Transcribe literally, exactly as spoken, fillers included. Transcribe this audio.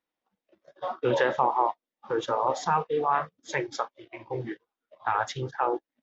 表姐放學去左筲箕灣盛十字徑公園打韆鞦